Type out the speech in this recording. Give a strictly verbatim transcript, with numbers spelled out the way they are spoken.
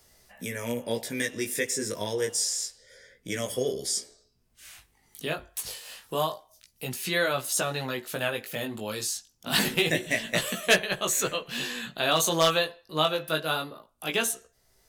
you know, ultimately fixes all its, you know, holes. Yeah. Well, in fear of sounding like fanatic fanboys, I also, I also love it, love it. But um, I guess